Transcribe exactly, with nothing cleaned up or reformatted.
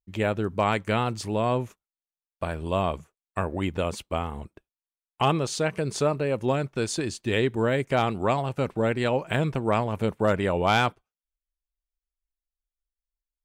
Together by God's love, by love are we thus bound. On the second Sunday of Lent, this is Daybreak on Relevant Radio and the Relevant Radio app.